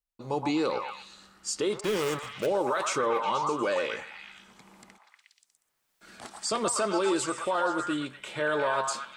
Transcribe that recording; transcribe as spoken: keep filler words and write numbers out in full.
Mobile. Stay tuned, more retro on the way. Some assembly is required with the Care Lot